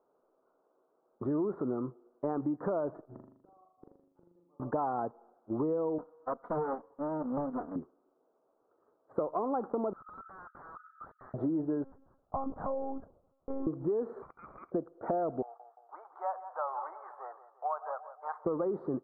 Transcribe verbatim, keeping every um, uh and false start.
Jerusalem, and because God will appear immediately. So unlike some of Jesus um, told in this parable, we get the reason or the inspiration